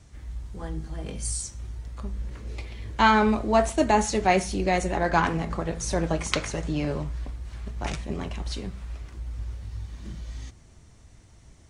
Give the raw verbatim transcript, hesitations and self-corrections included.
one place. Cool. Um, what's the best advice you guys have ever gotten that sort of, sort of like sticks with you with life and like helps you?